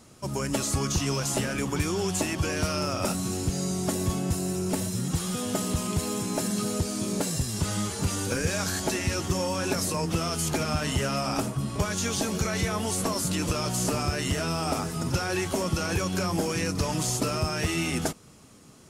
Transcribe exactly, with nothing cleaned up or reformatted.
Что бы ни случилось, я люблю тебя. Эх ты, доля солдатская, по чужим краям устал скитаться я. Далеко-далеко мой дом стоит.